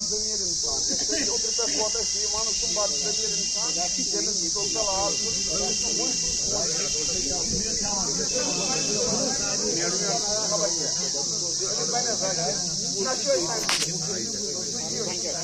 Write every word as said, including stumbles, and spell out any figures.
ज़मीर इंसान ज़मीर इंसान टोटल आल